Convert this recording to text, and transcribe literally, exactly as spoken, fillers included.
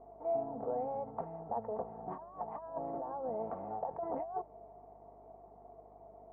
Languid, like a hot, hot flower, like I'm drunk.